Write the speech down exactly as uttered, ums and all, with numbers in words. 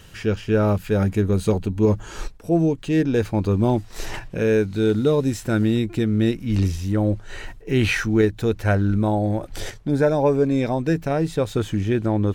chercher à faire en quelque sorte pour provoquer l'effondrement euh, de l'ordre islamique, mais ils y ont échoué totalement. Nous allons revenir en détail sur ce sujet dans notre